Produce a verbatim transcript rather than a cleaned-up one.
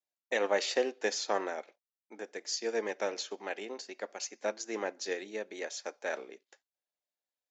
El vaixell té sonar, detecció de metalls submarins i capacitats d'imatgeria via satèl·lit.